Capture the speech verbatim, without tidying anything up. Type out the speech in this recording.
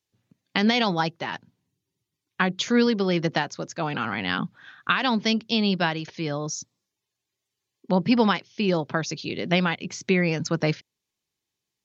And they don't like that. I truly believe that that's what's going on right now. I don't think anybody feels, well, people might feel persecuted. They might experience what they feel.